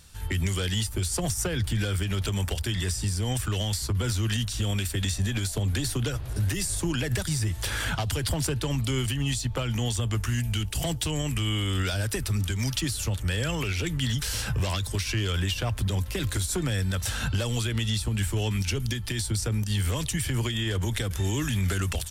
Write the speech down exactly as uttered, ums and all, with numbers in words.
Une nouvelle liste sans celle qu'il avait notamment portée il y a six ans. Florence Basoli qui a en effet décidé de s'en désolidariser. Après trente-sept ans de vie municipale, dans un peu plus de trente ans de, à la tête de Moutier-sous-Chantemerle, Jacques Billy va raccrocher l'écharpe dans quelques semaines. La onzième édition du forum Job d'été ce samedi vingt-huit février à Bocapole. Une belle opportunité